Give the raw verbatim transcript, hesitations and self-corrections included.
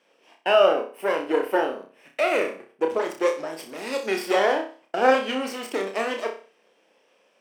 all from your phone. And the PointsBet March Madness, y'all. All users can earn a